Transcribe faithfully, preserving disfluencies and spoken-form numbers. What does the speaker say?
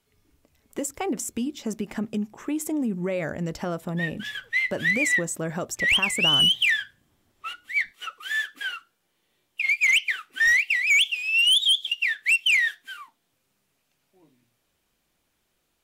This kind of speech has become increasingly rare in the telephone age, but this whistler hopes to pass it on.